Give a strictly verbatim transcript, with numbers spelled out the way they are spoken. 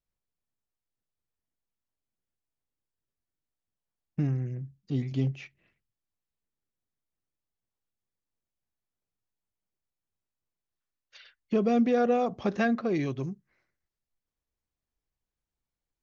Hmm, ilginç. Ya ben bir ara paten kayıyordum.